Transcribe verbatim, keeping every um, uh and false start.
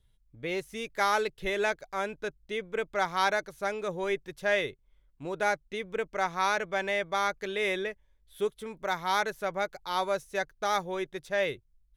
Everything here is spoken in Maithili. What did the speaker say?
बेसीकाल खेलक अन्त तीव्र प्रहारक सङ्ग होइत छै, मुदा तीव्र प्रहार बनयबाक लेल सूक्ष्म प्रहारसभक आवश्यकता होइत छै।